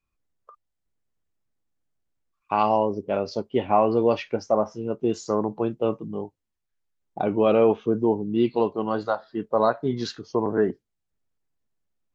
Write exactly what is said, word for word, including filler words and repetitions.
House, cara. Só que House eu gosto de prestar bastante atenção, não põe tanto, não. Agora eu fui dormir, colocando nós da fita lá. Quem disse que o sono veio?